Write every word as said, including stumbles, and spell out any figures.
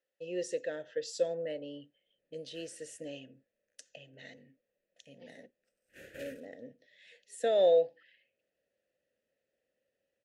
Use it, God, for so many. In Jesus' name, amen. Amen. Amen. So